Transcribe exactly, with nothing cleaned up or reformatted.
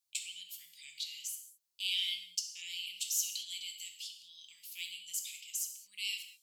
trauma-informed practice. And I am just so delighted that people are finding this podcast supportive